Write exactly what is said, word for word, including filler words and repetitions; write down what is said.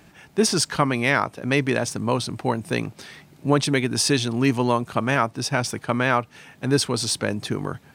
This is coming out, and maybe that's the most important thing. Once you make a decision, leave alone, come out, this has to come out, and this was a spend tumor.